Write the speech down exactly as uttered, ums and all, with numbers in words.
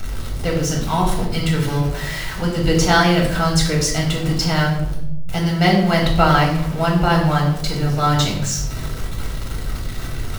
There was an awful interval when the battalion of conscripts entered the town, and the men went by, one by one, to their lodgings.